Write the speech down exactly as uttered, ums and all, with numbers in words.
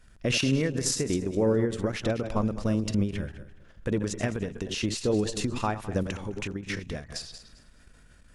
As she neared the city, the warriors rushed out upon the plain to meet her, but it was evident that she still was too high for them to hope to reach her decks.